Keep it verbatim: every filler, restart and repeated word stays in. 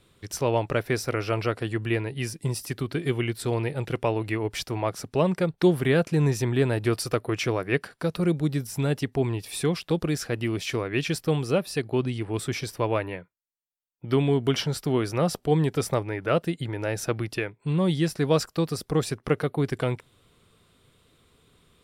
По словам профессора Жан-Жака Юблена из Института эволюционной антропологии общества Макса Планка, то вряд ли на Земле найдется такой человек, который будет знать и помнить все, что происходило с человечеством за все годы его существования. Думаю, большинство из нас помнит основные даты, имена и события. Но если вас кто-то спросит про какой-то конкретный